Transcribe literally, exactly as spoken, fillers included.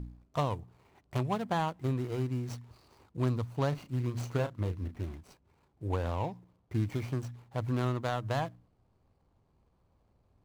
Oh, and what about in the eighties when the flesh-eating strep made an appearance? Well, pediatricians have known about that